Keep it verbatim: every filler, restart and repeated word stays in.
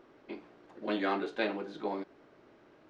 when you understand what is going on.